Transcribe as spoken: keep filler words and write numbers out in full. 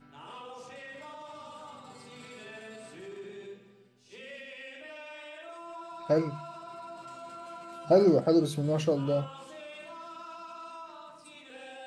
حلو حلو حلو، بسم الله ما شاء الله.